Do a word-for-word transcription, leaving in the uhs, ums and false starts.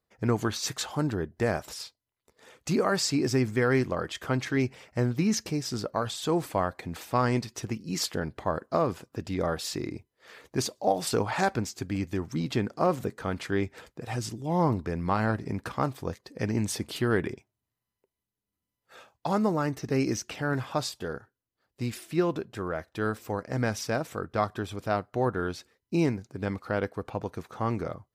and over six hundred deaths. D R C is a very large country, and these cases are so far confined to the eastern part of the D R C. This also happens to be the region of the country that has long been mired in conflict and insecurity. On the line today is Karen Huster, the field director for M S F, or Doctors Without Borders, in the Democratic Republic of Congo.